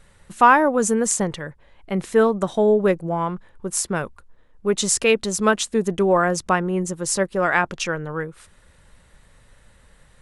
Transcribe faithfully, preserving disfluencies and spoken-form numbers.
The fire was in the center and filled the whole wigwam with smoke, which escaped as much through the door as by means of a circular aperture in the roof.